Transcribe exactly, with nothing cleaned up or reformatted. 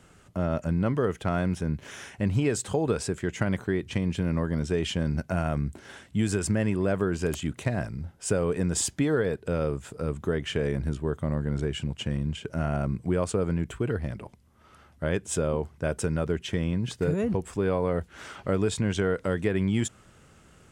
uh, a number of times, and and he has told us if you're trying to create change in an organization, um, use as many levers as you can. So in the spirit of, of Greg Shea and his work on organizational change, um, we also have a new Twitter handle. Right, so that's another change that Good. hopefully all our, our listeners are, are getting used to.